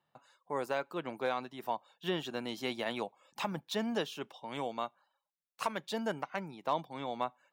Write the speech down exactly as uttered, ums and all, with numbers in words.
或者在各种各样的地方认识的那些研友，他们真的是朋友吗？他们真的拿你当朋友吗？